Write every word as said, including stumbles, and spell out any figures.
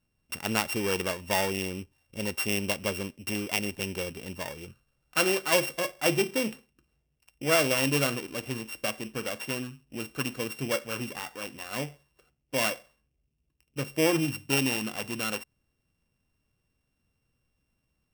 I'm not too worried about volume in a team that doesn't do anything good in volume. I mean, I, was, I did think where I landed on like his expected production was pretty close to what where he's at right now, but the form he's been in, I did not expect.